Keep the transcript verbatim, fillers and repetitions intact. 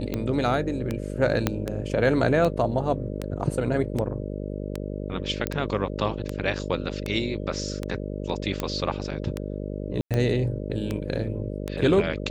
الاندومي العادي اللي بالفراخ الشعريه المقليه طعمها احسن منها مية مره. انا مش فاكر جربتها في الفراخ ولا في ايه، بس كانت لطيفه الصراحه ساعتها. اللي هي ايه ال- الكيلوج